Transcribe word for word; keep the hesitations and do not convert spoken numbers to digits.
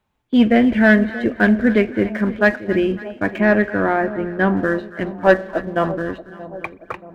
He then turns to unpredicted complexity by categorizing numbers and parts of numbers.